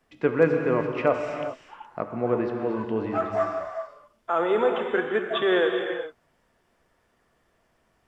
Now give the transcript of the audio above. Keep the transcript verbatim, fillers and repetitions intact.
Ще влезете в час, ако мога да използвам този израз. Ами имайки предвид, че